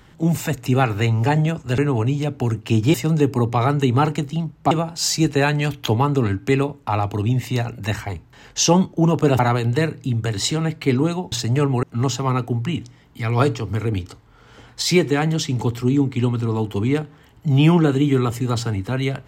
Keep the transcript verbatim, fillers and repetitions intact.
un festival de engaños de Reino Bonilla porque lleva de propaganda y marketing lleva siete años tomándole el pelo a la provincia de Jaén. Son una operación para vender inversiones que luego, señor Moreno, no se van a cumplir. Y a los hechos me remito. Siete años sin construir un kilómetro de autovía, ni un ladrillo en la ciudad sanitaria,